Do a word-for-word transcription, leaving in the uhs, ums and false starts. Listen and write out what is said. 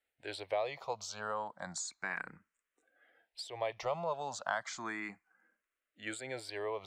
there's a value called zero and span. So my drum level is actually using a zero of